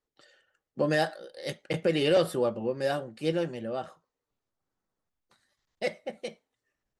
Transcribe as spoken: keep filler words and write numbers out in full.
Vos me da, es, es peligroso igual, porque vos me das un kilo y me lo bajo.